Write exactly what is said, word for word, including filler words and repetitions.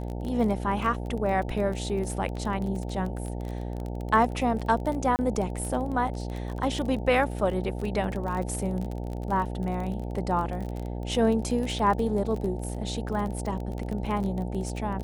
even if I have to wear a pair of shoes like Chinese junks. I've tramped up and down the deck so much, I shall be barefooted if we don't arrive soon," laughed Mary, the daughter, showing two shabby little boots as she glanced up at the companion of these tramps.